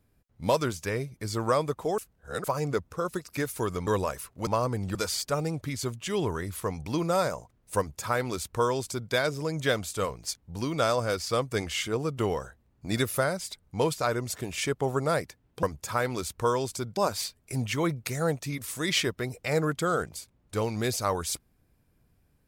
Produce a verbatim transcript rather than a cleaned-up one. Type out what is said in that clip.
Mother's Day is around the corner. Find the perfect gift for the your life with Mom and your the stunning piece of jewelry from Blue Nile. From timeless pearls to dazzling gemstones, Blue Nile has something she'll adore. Need it fast? Most items can ship overnight. From timeless pearls to plus, enjoy guaranteed free shipping and returns. Don't miss our